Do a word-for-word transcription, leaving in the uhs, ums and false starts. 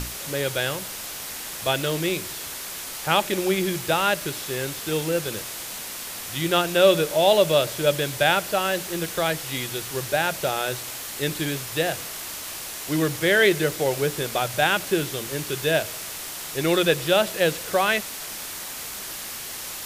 may abound? By no means. How can we who died to sin still live in it? Do you not know that all of us who have been baptized into Christ Jesus were baptized into his death? We were buried, therefore, with him by baptism into death, in order that just as Christ